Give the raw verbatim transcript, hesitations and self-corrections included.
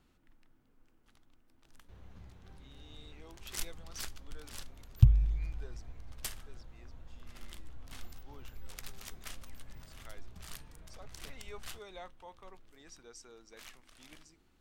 E eu cheguei a ver umas figuras muito lindas, muito lindas mesmo, de Gojo, né, o Kaiser. Só que aí eu fui olhar qual que era o preço dessas action figures e